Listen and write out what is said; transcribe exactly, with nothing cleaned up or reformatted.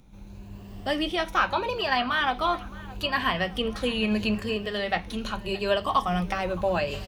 แล้ววิธีรักษาก็ไม่ได้มีอะไรมากแล้วก็กินอาหารแบบกินคลีนกินคลีนไปเลยแบบกินผักเยอะๆแล้วก็ออกกำลังกายบ่อยๆ